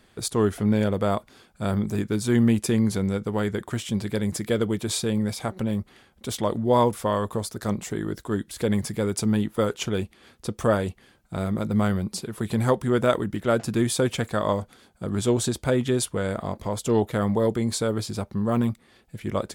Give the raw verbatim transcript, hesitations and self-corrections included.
a story from Neil about um, the, the Zoom meetings and the, the way that Christians are getting together. We're just seeing this happening just like wildfire across the country, with groups getting together to meet virtually to pray um, at the moment. If we can help you with that, we'd be glad to do so. Check out our uh, resources pages where our pastoral care and wellbeing service is up and running if you'd like to